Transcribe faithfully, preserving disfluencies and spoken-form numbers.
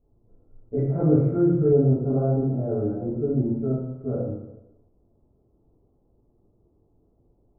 It covers Shrewsbury and the surrounding area, including Church Stretton.